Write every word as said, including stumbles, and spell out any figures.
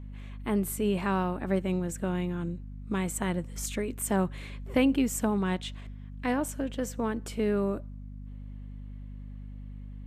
and see how everything was going on my side of the street. So thank you so much. I also just want to